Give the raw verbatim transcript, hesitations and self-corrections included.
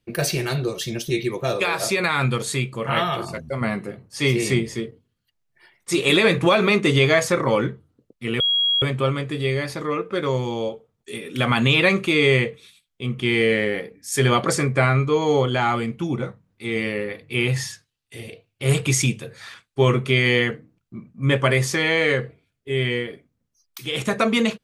casi en Andor, si no estoy equivocado, Casi ¿verdad? en Andor, sí, correcto, Ah, exactamente. Sí, sí, sí. sí. Sí, él eventualmente llega a ese rol, él eventualmente llega a ese rol, pero eh, la manera en que, en que se le va presentando la aventura eh, es, eh, es exquisita, porque me parece eh, que está tan bien